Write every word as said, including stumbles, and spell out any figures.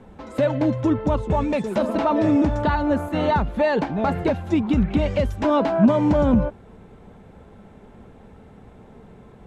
C'est où pour le prendre soit mec, ça c'est pas mon nous carencer avec parce que figil gen estamp maman.